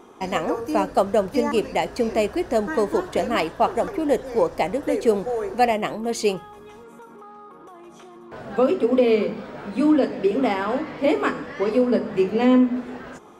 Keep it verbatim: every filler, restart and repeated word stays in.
Đà Nẵng và cộng đồng doanh nghiệp đã chung tay quyết tâm khôi phục trở lại hoạt động du lịch của cả nước nói chung và Đà Nẵng nói riêng. Với chủ đề Du lịch biển đảo, thế mạnh của du lịch Việt Nam,